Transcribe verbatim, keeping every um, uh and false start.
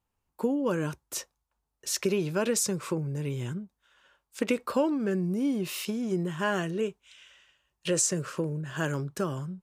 går att skriva recensioner igen. För det kom en ny, fin, härlig recension häromdagen.